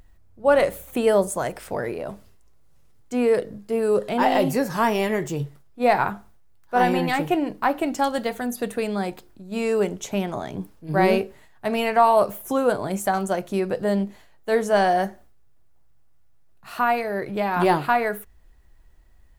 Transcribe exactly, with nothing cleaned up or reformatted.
what it feels like for you. Do you do any? I, I just high energy. Yeah, but high I mean, energy. I can I can tell the difference between like you and channeling, mm-hmm. right? I mean, it all fluently sounds like you, but then there's a higher, yeah, yeah. higher.